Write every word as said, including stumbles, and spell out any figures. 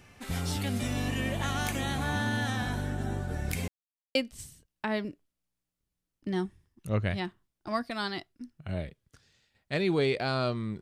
It's I'm no. Okay. Yeah. I'm working on it. All right. Anyway, um